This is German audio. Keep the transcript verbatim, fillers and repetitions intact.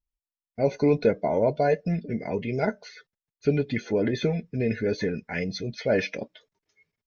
Aufgrund der Bauarbeiten im Audimax findet die Vorlesung in den Hörsälen eins und zwei statt.